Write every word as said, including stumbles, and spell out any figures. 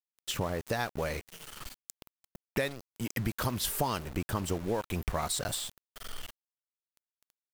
Let's try it that way. Then it becomes fun. It becomes a working process.